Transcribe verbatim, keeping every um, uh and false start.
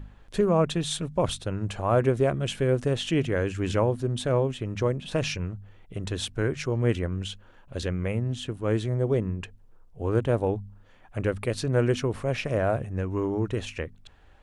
Two artists of Boston, tired of the atmosphere of their studios, resolved themselves in joint session into spiritual mediums as a means of raising the wind, or the devil, and of getting a little fresh air in the rural district.